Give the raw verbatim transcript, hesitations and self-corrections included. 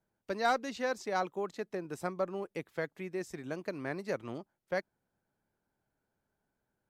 ਪੰਜਾਬ ਦੇ ਸ਼ਹਿਰ ਸਿਆਲਕੋਟ 'ਚ ਤਿੰਨ ਦਸੰਬਰ ਨੂੰ ਇੱਕ ਫੈਕਟਰੀ ਦੇ ਸ੍ਰੀਲੰਕਨ ਮੈਨੇਜਰ ਨੂੰ